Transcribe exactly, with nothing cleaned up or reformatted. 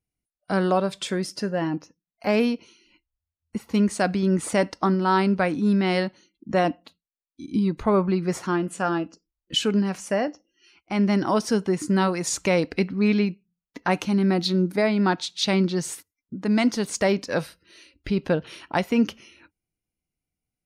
a lot of truth to that. A, things are being said online by email that you probably with hindsight shouldn't have said. And then also this no escape. It really, I can imagine, very much changes the mental state of people. I think